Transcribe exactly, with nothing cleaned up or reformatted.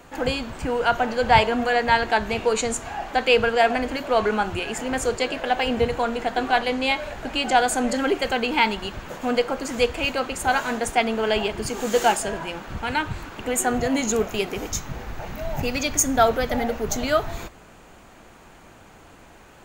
थोड़ी आप जो डायग्राम वगैरह नाल करते हैं क्वेश्चनस तो टेबल वगैरह बनाने थोड़ी प्रॉब्लम आती है, इसलिए मैं सोचा कि पहले आप इंडियन इकोनॉमी खत्म कर लेंगे हैं, क्योंकि ज़्यादा समझने वाली तो तुहाडी है नहीं गी। हुण देखो तुसीं देखिया ये टॉपिक सारा अंडरस्टैंडिंग वाला ही है, तुसीं खुद कर सकते हो, है ना। एक बार समझने की जरूरत है ये, फिर भी जो किसी डाउट होए तो मैनूं पूछ लियो।